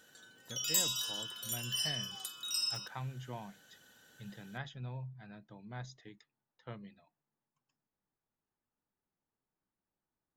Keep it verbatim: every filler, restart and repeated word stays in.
The airport maintains a conjoint international and domestic terminal.